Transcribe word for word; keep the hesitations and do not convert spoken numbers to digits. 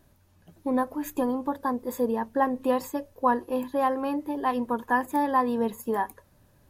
Una cuestión importante sería plantearse cuál es realmente la importancia de la diversidad.